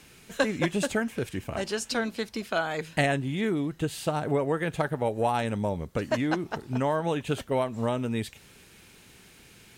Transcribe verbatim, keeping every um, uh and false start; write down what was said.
You just turned fifty-five. I just turned fifty-five. And you decide, well, we're going to talk about why in a moment, but you normally just go out and run in these